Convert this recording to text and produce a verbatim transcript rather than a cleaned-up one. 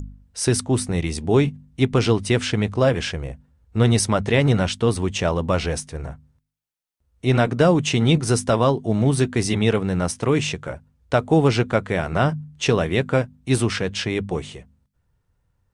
с искусной резьбой и пожелтевшими клавишами, но несмотря ни на что звучало божественно. Иногда ученик заставал у Музы Казимировны настройщика, такого же, как и она, человека из ушедшей эпохи.